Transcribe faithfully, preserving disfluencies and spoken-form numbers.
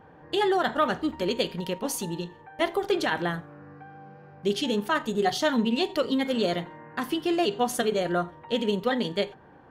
E allora prova tutte le tecniche possibili per corteggiarla. Decide infatti di lasciare un biglietto in atelier affinché lei possa vederlo ed eventualmente